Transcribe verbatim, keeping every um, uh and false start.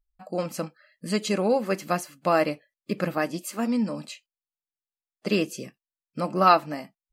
незнакомцам, зачаровывать вас в баре и проводить с вами ночь. Третье, но главное,